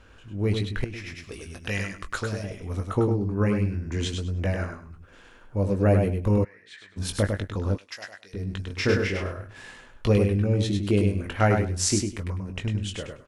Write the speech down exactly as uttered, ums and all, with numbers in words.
waited patiently in the damp clay with a cold rain drizzling down, while the ragged boys whom the spectacle had attracted into the churchyard played a noisy game at hide-and-seek among the tombstones.